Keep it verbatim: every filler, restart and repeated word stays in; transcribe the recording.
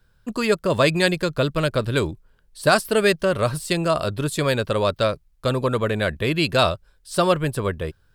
కు యొక్క వైజ్ఞానిక కల్పన కథలు, శాస్త్రవేత్త రహస్యంగా అదృశ్యమైన తర్వాత కనుగొనబడిన డైరీగా సమర్పించబడ్డాయి.